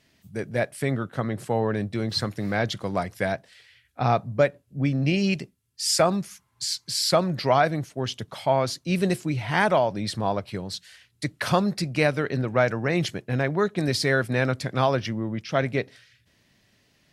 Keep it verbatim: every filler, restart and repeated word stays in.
that, that finger coming forward and doing something magical like that. Uh, but we need some some driving force to cause, even if we had all these molecules, to come together in the right arrangement. And I work in this area of nanotechnology where we try to get